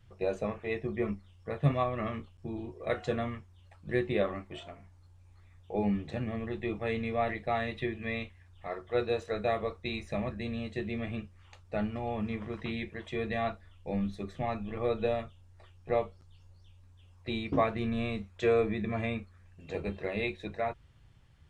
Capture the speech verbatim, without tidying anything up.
हेतुभ्यं प्रथमावरणं अर्चनं द्वितीयावरणं कृष्णम्। ओम जन्म मृत्यु भय निवारिकाय च विद्महे हरप्रद श्रद्धा भक्ति समर्दिनी च धीमहि तन्नो निवृत्ति प्रचोदयात्। ओम सूक्ष्मात् बृहद प्रतिपादिन्ये च विद्महे जगत्रये सूत्रात्